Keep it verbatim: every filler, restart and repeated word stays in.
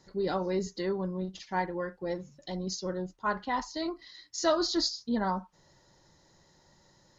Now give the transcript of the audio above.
we always do when we try to work with any sort of podcasting. So it was just, you know,